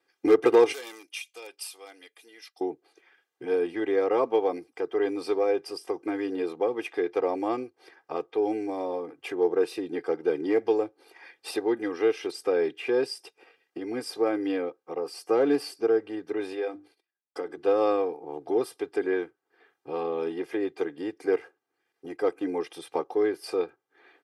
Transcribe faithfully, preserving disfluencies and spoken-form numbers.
Мы продолжаем читать с вами книжку э, Юрия Арабова, которая называется «Столкновение с бабочкой». Это роман о том, э, чего в России никогда не было. Сегодня уже шестая часть, и мы с вами расстались, дорогие друзья, когда в госпитале э, ефрейтор Гитлер никак не может успокоиться,